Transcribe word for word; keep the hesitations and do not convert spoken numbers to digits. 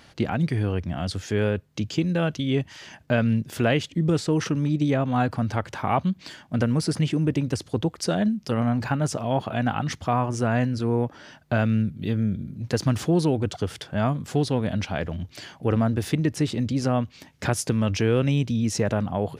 die Angehörigen, also für die Kinder, die ähm, vielleicht über Social Media mal Kontakt haben. Und dann muss es nicht unbedingt das Produkt sein, sondern kann es auch eine Ansprache sein, so, ähm, dass man Vorsorge trifft, ja, Vorsorgeentscheidungen. Oder man befindet sich in dieser Customer Journey, die es ja dann auch